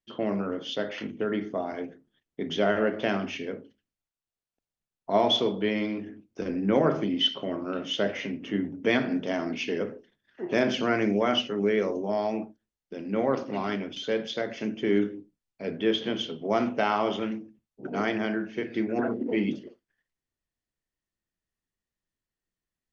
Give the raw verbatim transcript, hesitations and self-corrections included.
corner of section thirty-five, Exira Township, also being the northeast corner of section two, Benton Township, thence running westerly along the north line of said section two, a distance of one thousand nine hundred fifty-one feet